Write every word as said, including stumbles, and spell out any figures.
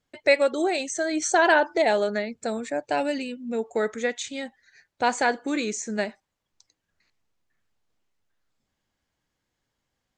pegou a doença e sarado dela, né? Então já tava ali, meu corpo já tinha passado por isso, né?